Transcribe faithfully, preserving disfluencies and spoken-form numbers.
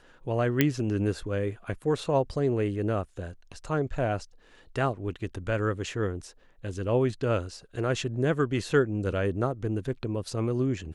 While I reasoned in this way, I foresaw plainly enough that, as time passed, doubt would get the better of assurance, as it always does, and I should never be certain that I had not been the victim of some illusion.